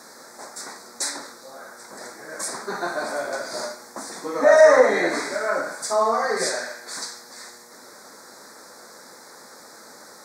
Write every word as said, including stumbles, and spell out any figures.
Hey! How are you?